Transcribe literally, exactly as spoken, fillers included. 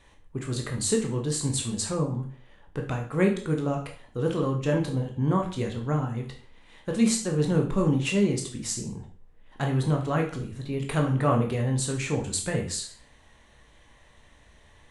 which was a considerable distance from his home, but by great good luck the little old gentleman had not yet arrived. At least there was no pony chaise to be seen, and it was not likely that he had come and gone again in so short a space.